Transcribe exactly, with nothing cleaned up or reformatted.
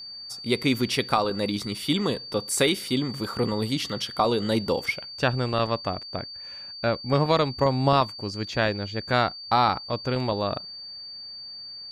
який ви чекали на різні фільми, то цей фільм ви хронологічно чекали найдовше. Тягне на Аватар, так. Ми говоримо про Мавку, звичайно ж, яка, а, отримала